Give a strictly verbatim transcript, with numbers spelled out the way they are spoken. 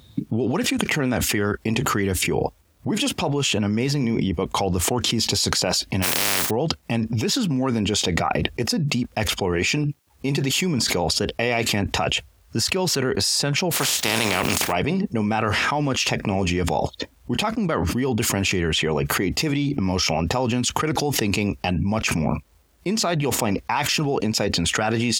Well, what if you could turn that fear into creative fuel? We've just published an amazing new ebook called The Four Keys to Success in a World, and this is more than just a guide. It's a deep exploration into the human skills that A I can't touch, the skills that are essential for standing out and thriving, no matter how much technology evolves. We're talking about real differentiators here, like creativity, emotional intelligence, critical thinking, and much more. Inside, you'll find actionable insights and strategies